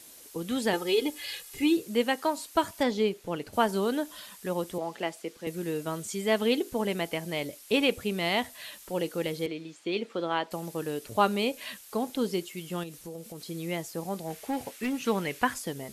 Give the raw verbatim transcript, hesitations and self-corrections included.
au douze avril, puis des vacances partagées pour les trois zones. Le retour en classe est prévu le vingt-six avril pour les maternelles et les primaires. Pour les collèges et les lycées, il faudra attendre le trois mai. Quant aux étudiants, ils pourront continuer à se rendre en cours une journée par semaine.